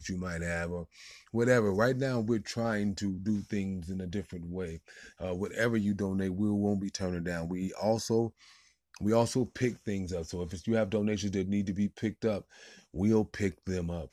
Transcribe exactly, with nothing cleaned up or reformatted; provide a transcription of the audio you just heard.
you might have or whatever. Right now, we're trying to do things in a different way. Uh, whatever you donate, we won't be turning down. We also we also pick things up. So if it's, you have donations that need to be picked up, we'll pick them up.